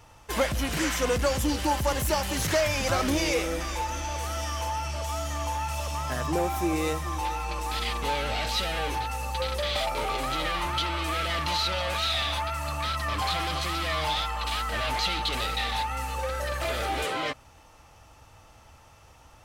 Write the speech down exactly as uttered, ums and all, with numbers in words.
Retribution of those who do for the selfish gain. I'm here. I have no fear. Well, I said, if you don't give me what I deserve, I'm coming for y'all, and I'm taking it.